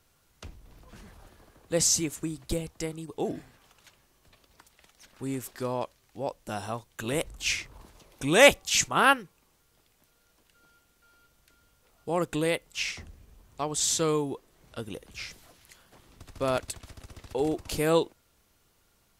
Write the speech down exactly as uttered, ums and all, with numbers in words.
Let's see if we get any... Oh! We've got... What the hell? Glitch! Glitch, man! What a glitch. That was so... a glitch. But... Oh, kill.